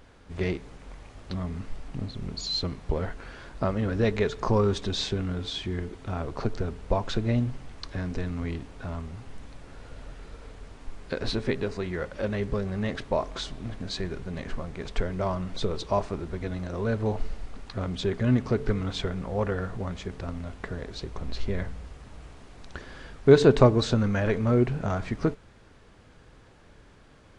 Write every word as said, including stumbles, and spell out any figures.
gate. Um, it's simpler. Um, anyway, that gets closed as soon as you uh, click the box again, and then we um, it's effectively you're enabling the next box. You can see that the next one gets turned on, so it's off at the beginning of the level. Um, so you can only click them in a certain order once you've done the correct sequence here. We also toggle cinematic mode. Uh, if you click